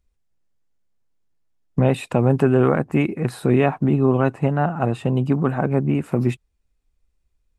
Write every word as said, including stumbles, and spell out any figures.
ماشي. طب انت دلوقتي السياح بيجوا لغاية هنا علشان يجيبوا الحاجة دي فبيش